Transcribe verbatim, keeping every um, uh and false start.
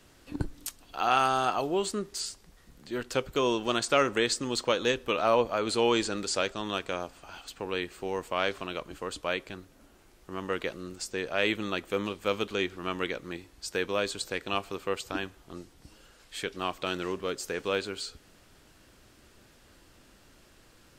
Uh, I wasn't your typical. When I started racing, was quite late, but I, I was always into cycling. Like uh, I was probably four or five when I got my first bike, and I remember getting the sta- I even like vividly remember getting my stabilizers taken off for the first time and shooting off down the road without stabilizers.